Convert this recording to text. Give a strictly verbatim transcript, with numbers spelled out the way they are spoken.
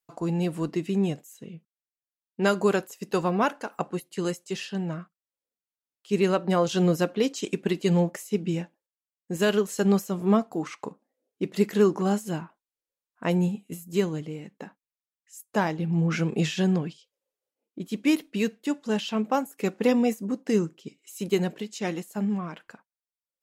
спокойные воды Венеции. На город Святого Марка опустилась тишина. Кирилл обнял жену за плечи и притянул к себе. Зарылся носом в макушку и прикрыл глаза. Они сделали это. Стали мужем и женой. И теперь пьют теплое шампанское прямо из бутылки, сидя на причале Сан-Марко.